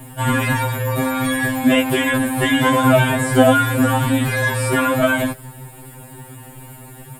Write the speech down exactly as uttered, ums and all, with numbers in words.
Make you feel like so right, so right.